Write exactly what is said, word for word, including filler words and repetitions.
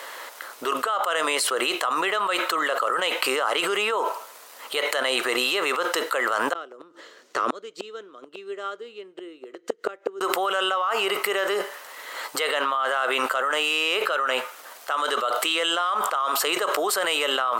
துர்கா பரமேஸ்வரி தம்மிடம் வைத்துள்ள கருணைக்கு அறிகுறியோ? எத்தனை பெரிய விபத்துக்கள் வந்தாலும் தமது ஜீவன் மங்கிவிடாது என்று எடுத்துக்காட்டுவது போலல்லவா இருக்கிறது. ஜெகன்மாதாவின் கருணையே கருணை. தமது பக்தியெல்லாம் தாம் செய்த பூசனையெல்லாம்